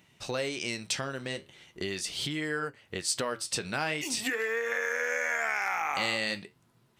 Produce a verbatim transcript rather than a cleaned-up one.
play-in tournament is here. It starts tonight. Yeah! And